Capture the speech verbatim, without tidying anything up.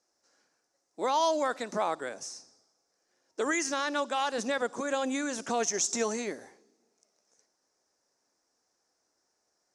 We're all work in progress. The reason I know God has never quit on you is because you're still here.